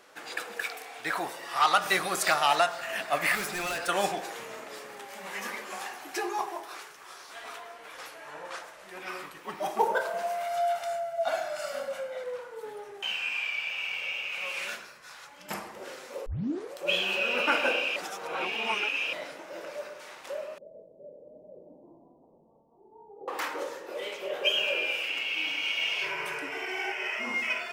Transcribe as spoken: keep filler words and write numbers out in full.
देखो हालत, देखो उसका हालत, अभी कुछ नहीं बोला। चलो चलो